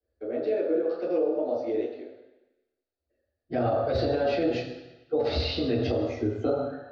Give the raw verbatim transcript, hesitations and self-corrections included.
Ve bence böyle bir kategori olmaması gerekiyor. Ya mesela şöyle düşün. Ofis işinde çalışıyorsun.